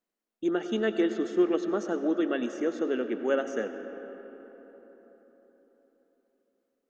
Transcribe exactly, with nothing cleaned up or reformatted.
Imagina que el susurro es más agudo y malicioso de lo que pueda ser.